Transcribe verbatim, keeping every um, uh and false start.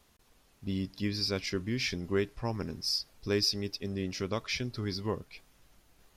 Bede gives his attribution great prominence, placing it in the introduction to his work.